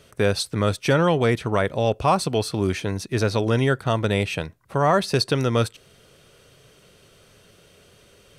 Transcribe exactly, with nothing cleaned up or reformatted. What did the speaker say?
this, the most general way to write all possible solutions is as a linear combination. For our system, the most